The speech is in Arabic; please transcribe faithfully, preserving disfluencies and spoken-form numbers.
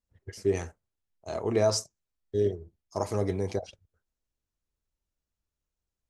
مش فيها. آه، قول لي يا اسطى، ايه اروح فين واجي منين كده؟